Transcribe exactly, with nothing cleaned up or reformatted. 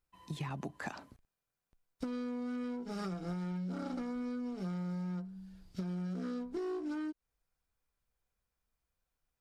Jabuka.